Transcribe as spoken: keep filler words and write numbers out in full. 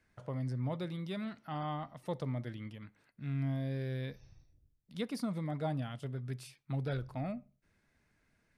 pomiędzy modelingiem a fotomodelingiem. Jakie są wymagania, żeby być modelką